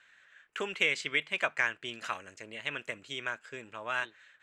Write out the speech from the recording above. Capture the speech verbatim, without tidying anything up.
ทุ่มเทชีวิตให้กับการปีนเขาหลังจากเนี้ยให้มันเต็มที่มากขึ้นเพราะว่าอืม